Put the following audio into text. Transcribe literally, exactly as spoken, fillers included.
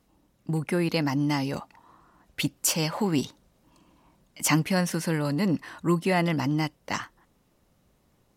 목요일에 만나요. 빛의 호위. 장편 소설로는 로규안을 만났다.